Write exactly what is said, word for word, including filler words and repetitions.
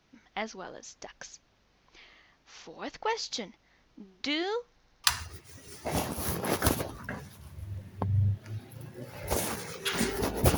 as well as ducks. Fourth question. Do